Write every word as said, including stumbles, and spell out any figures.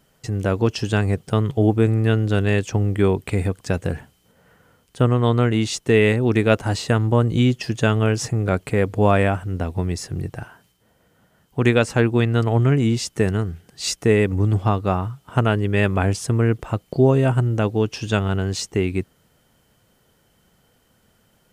신다고 주장했던 오백 년 전의 종교 개혁자들. 저는 오늘 이 시대에 우리가 다시 한번 이 주장을 생각해 보아야 한다고 믿습니다. 우리가 살고 있는 오늘 이 시대는 시대의 문화가 하나님의 말씀을 바꾸어야 한다고 주장하는 시대이기 때문에